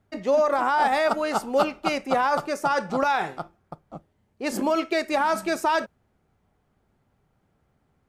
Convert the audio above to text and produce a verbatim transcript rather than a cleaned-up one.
जो रहा है वो इस मुल्क के इतिहास के साथ जुड़ा है, इस मुल्क के इतिहास के साथ